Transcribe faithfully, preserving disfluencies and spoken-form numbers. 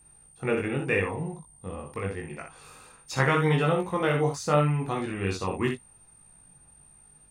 전해드리는 내용 어, 보내드립니다. 자가격리자는 코로나십구 확산 방지를 위해서 윗